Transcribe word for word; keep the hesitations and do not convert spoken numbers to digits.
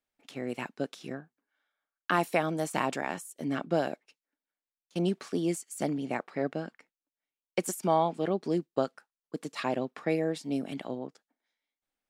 I carry that book here. I found this address in that book. Can you please send me that prayer book? It's a small little blue book with the title Prayers New and Old.